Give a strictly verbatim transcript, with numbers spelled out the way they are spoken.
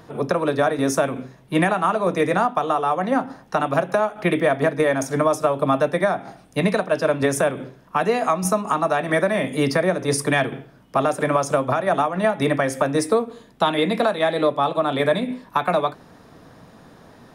ఉత్తర్వులు జారీ చేశారు. ఈ నెల నాలుగవ తేదీన పల్లా లావణ్య తన భర్త టీడీపీ అభ్యర్థి అయిన శ్రీనివాసరావుకు మద్దతుగా ఎన్నికల ప్రచారం చేశారు. అదే అంశం అన్న దాని మీదనే ఈ చర్యలు తీసుకున్నారు. పల్లా శ్రీనివాసరావు భార్య లావణ్య దీనిపై స్పందిస్తూ తాను ఎన్నికల ర్యాలీలో పాల్గొనలేదని, అక్కడ